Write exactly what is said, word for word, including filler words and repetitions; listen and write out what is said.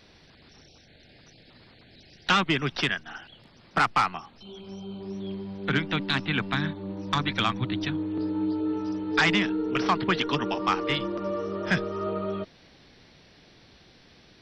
តើវានោះជាណាប្រាប់ប៉ាមករឿងតូចតាចទេលោកប៉ាឲ្យវាកន្លងហួសទៅចុះឯនេះមិនសមធ្វើជាកូនរបស់ប៉ាទេ